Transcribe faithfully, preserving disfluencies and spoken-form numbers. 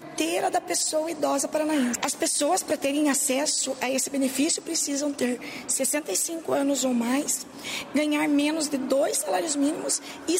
inteira da pessoa idosa paranaense. As pessoas, para terem acesso a esse benefício, precisam ter sessenta e cinco anos ou mais, ganhar menos de dois salários mínimos e